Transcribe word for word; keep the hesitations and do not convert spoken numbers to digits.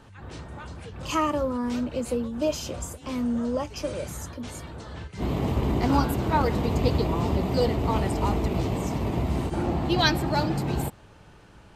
Catiline is a vicious and lecherous conspirator. And wants power to be taken from the good and honest Optimates. He wants Rome to be